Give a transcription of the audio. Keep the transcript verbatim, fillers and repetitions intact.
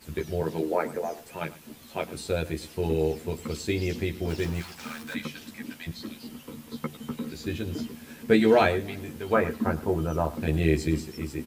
It's a bit more of a white glove type type of service for, for, for senior people within the organisation to give them instant decisions. But you're right, I mean, the way it's transformed in the last ten years is, is it